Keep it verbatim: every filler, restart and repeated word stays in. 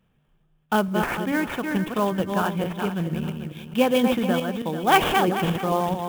of the spiritual control that God has given me, get into the fleshly control